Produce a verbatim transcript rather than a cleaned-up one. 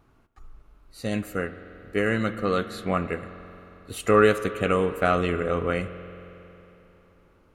Sandford, Barry McCulloch's Wonder: The Story of the Kettle Valley Railway.